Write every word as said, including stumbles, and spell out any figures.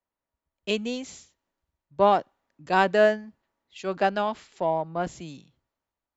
Anice bought Garden Stroganoff For Mercy